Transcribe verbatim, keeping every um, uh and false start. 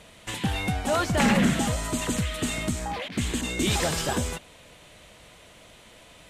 どうしたい？いい感じだ。